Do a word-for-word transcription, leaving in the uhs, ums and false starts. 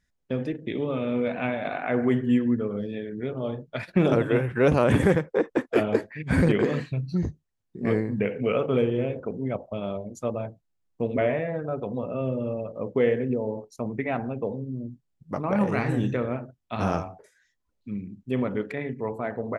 giao tiếp kiểu uh, I, I win you rồi rứa thôi. Ờ, rứa, rứa thôi. Ờ, kiểu bữa, Ừ. đợt bữa tôi đi á, cũng gặp uh, sao ta, con bé nó cũng ở ở quê, nó vô xong tiếng Anh nó cũng Bập nói không bẹ ra gì hết ha. trơn á. Ờ. Ờ, ừ. Nhưng mà được cái profile con bé